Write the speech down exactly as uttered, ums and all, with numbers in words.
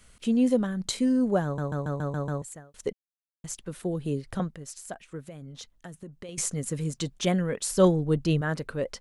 She knew the man too well that just before he had compassed such revenge as the baseness of his degenerate soul would deem adequate.